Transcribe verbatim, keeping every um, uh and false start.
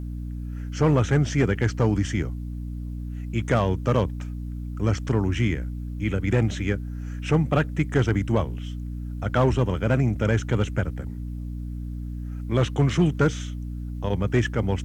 són l'essència d'aquesta audició, i que el tarot, l'astrologia i l'evidència són pràctiques habituals a causa del gran interès que desperten. Les consultes, el mateix que molts